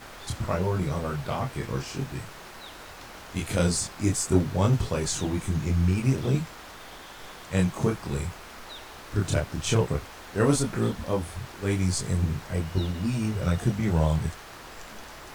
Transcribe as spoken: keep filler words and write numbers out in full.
It's priority on our docket, or should be. Because it's the one place where we can immediately and quickly protect the children. There was a group of ladies in, I believe, and I could be wrong,